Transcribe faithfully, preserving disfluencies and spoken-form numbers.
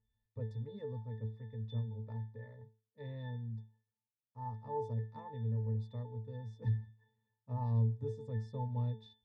but to me, it looked like a freaking jungle back there. And uh, I was like, I don't even know where to start with this. um, this is like so much.